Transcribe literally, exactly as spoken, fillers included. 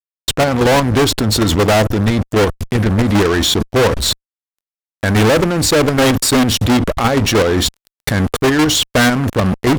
span long distances without the need for intermediary supports. An eleven and seven eighths inch deep I-joist can clear span from eight